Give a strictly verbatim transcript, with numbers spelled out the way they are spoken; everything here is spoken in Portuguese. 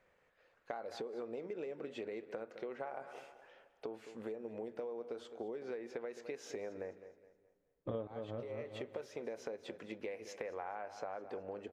Cara, se eu, eu nem me lembro direito, tanto que eu já tô vendo muitas outras coisas, aí você vai esquecendo, né? Uhum. Acho que é tipo assim, dessa tipo de Guerra Estelar, sabe? Tem um monte de